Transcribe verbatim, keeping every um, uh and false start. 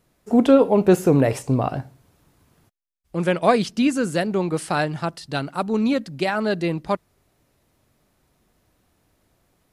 Gute und bis zum nächsten Mal. Und wenn euch diese Sendung gefallen hat, dann abonniert gerne den Podcast.